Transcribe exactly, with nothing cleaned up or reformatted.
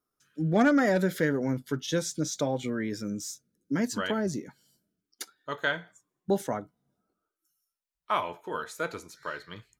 one of my other favorite ones, for just nostalgia reasons, might surprise right. you. Okay. Bullfrog. Oh, of course. That doesn't surprise me.